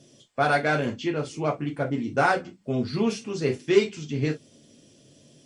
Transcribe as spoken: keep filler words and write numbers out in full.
para garantir a sua aplicabilidade com justos efeitos de